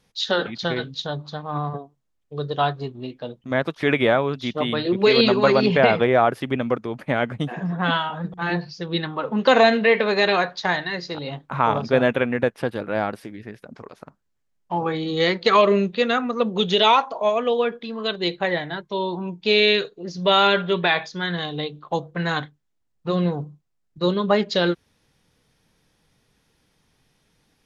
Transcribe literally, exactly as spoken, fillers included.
अच्छा जीत अच्छा गई। अच्छा अच्छा, हाँ। गुजरात जीत गई कल। मैं तो चिढ़ गया वो अच्छा जीती, भाई, क्योंकि वो वही नंबर वही वन पे है। आ गई, आरसीबी नंबर दो पे आ गई। हाँ, आरसीबी नंबर, उनका रन रेट वगैरह अच्छा है ना, इसीलिए हाँ थोड़ा उनका सा। नेट रन रेट अच्छा चल रहा है आरसीबी से इस टाइम थोड़ा सा। और वही है कि, और उनके ना मतलब गुजरात ऑल ओवर टीम अगर देखा जाए ना, तो उनके इस बार जो बैट्समैन है, लाइक ओपनर, दोनों दोनों भाई चल